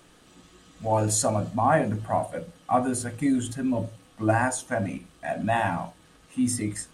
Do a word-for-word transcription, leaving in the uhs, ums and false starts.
While some admired the prophet, others accused him of blasphemy, and now he seeks